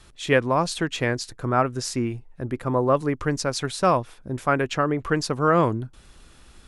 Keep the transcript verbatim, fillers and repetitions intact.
She had lost her chance to come out of the sea and become a lovely princess herself and find a charming prince of her own.